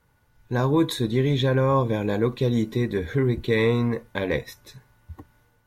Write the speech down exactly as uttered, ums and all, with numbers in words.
La route se dirige alors vers la localité de Hurricane à l'est.